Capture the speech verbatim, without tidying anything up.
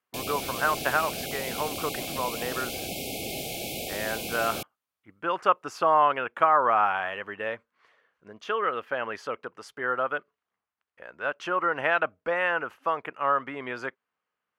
We'll go from house to house, getting home cooking for all the neighbors. And uh, he built up the song in a car ride every day. And then children of the family soaked up the spirit of it. And that children had a band of funk and R and B music.